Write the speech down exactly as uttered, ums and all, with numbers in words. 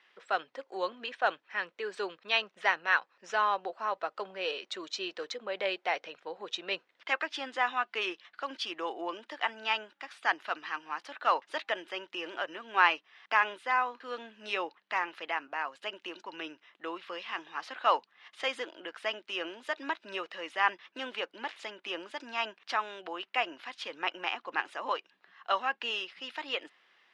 thực phẩm, thức uống, mỹ phẩm, hàng tiêu dùng nhanh, giả mạo do Bộ Khoa học và Công nghệ chủ trì tổ chức mới đây tại thành phố Hồ Chí Minh. Theo các chuyên gia Hoa Kỳ, không chỉ đồ uống, thức ăn nhanh, các sản phẩm hàng hóa xuất khẩu rất cần danh tiếng ở nước ngoài. Càng giao thương nhiều, càng phải đảm bảo danh tiếng của mình đối với hàng hóa xuất khẩu. Xây dựng được danh tiếng rất mất nhiều thời gian, nhưng việc mất danh tiếng rất nhanh trong bối cảnh phát triển mạnh mẽ của mạng xã hội. Ở Hoa Kỳ, khi phát hiện